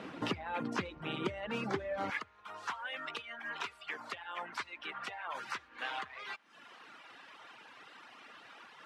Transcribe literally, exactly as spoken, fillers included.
Cab, take me anywhere. I'm in if you're down to get down tonight.